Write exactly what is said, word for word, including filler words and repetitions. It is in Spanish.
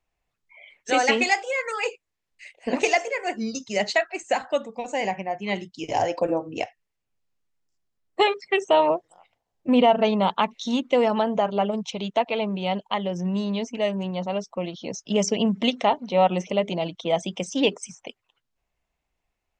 Sí, No, la sí. gelatina no es, la gelatina no es líquida. Ya empezás con tus cosas de la gelatina líquida de Colombia. Empezamos. Mira, reina, aquí te voy a mandar la loncherita que le envían a los niños y las niñas a los colegios. Y eso implica llevarles gelatina líquida, así que sí existe.